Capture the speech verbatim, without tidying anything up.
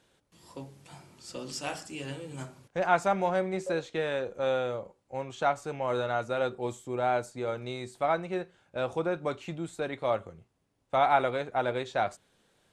خب سوال سختیه، نمیدونم. اصلا مهم نیستش که اون شخص مورد نظرت اسطوره است یا نیست، فقط اینکه خودت با کی دوست داری کار کنی، فقط علاقه علاقه شخص.